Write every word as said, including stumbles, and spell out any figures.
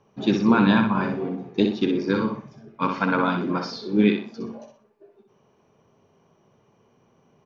Hakizimana yampaye ngo ngitekerezeho abafana banjye mbasure tu.